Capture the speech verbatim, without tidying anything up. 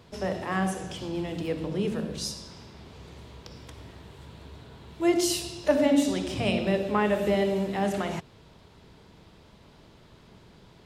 but as a community of believers, which eventually came. It might have been as my